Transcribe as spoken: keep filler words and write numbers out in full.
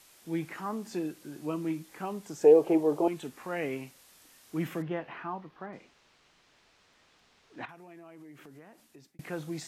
we come to, when we come to say, okay, we're going to pray, we forget how to pray. How do I know we forget? It's because we